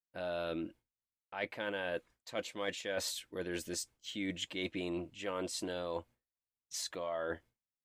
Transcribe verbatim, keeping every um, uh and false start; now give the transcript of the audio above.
Um, I kind of touch my chest where there's this huge gaping Jon Snow scar,